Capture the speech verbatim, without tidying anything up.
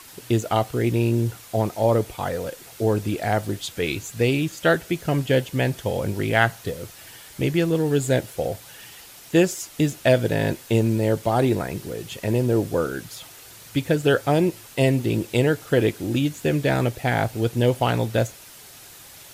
is operating on autopilot or the average space, they start to become judgmental and reactive, maybe a little resentful. This is evident in their body language and in their words, because their unending inner critic leads them down a path with no final destination.